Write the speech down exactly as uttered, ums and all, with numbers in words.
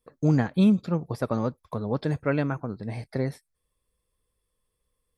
una intro, o sea, cuando, vos- cuando vos tenés problemas, cuando tenés estrés,